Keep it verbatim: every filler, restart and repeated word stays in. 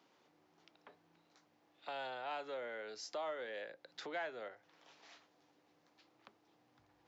Another story together.